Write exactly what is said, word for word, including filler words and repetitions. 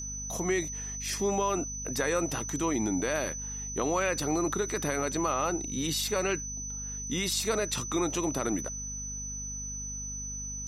코믹 휴먼 자이언 다큐도 있는데 영화의 장르는 그렇게 다양하지만 이 시간을 이 시간의 접근은 조금 다릅니다.